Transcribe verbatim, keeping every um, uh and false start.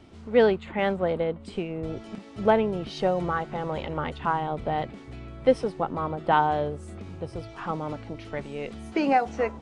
really translated to letting me show my family and my child that this is what Mama does, this is how Mama contributes. Being able to